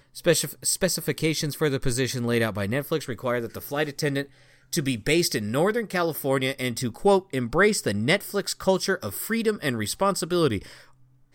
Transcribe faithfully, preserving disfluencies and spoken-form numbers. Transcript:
Specif- specifications for the position laid out by Netflix require that the flight attendant to be based in Northern California and to, quote, embrace the Netflix culture of freedom and responsibility.